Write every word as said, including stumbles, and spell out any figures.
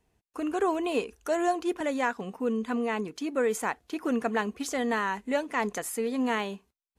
คุณก็รู้นี่ก็เรื่องที่ภรรยาของคุณทำงานอยู่ที่บริษัทที่คุณกำลังพิจารณาเรื่องการจัดซื้อยังไง